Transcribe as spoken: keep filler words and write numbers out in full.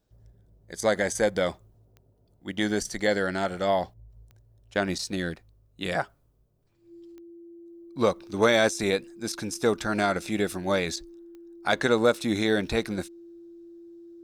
It's like I said, though. We do this together or not at all. Johnny sneered. Yeah. Look, the way I see it, this can still turn out a few different ways. I could have left you here and taken the